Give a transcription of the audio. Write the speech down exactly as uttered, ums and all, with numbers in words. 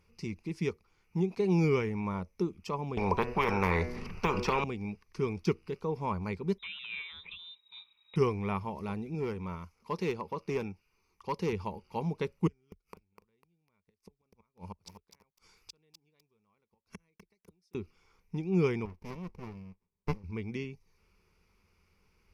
thì cái việc những cái người mà tự cho mình một cái quyền này, tự cho mình thường trực cái câu hỏi mày có biết, thường là họ là những người mà có thể họ có tiền, có thể họ có một cái quyền lực của họ cao. Cho nên như anh vừa nói là có hai cái cách ứng xử. Những người nổi tiếng thường mình đi